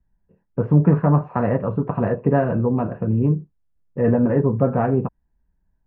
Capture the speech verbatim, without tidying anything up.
بس ممكن خمس حلقات او ست حلقات كده اللي هم الاخرانيين، آه، لما لقيت الضجه عاليه